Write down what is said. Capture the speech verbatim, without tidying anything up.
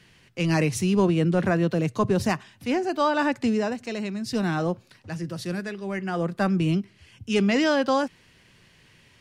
en Arecibo viendo el radiotelescopio. O sea, fíjense todas las actividades que les he mencionado, las situaciones del gobernador también, y en medio de todo